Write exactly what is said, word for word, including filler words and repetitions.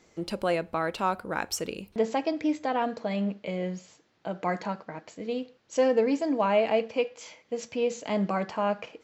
to play a Bartók Rhapsody. The second piece that I'm playing is a Bartók Rhapsody. So the reason why I picked this piece and Bartók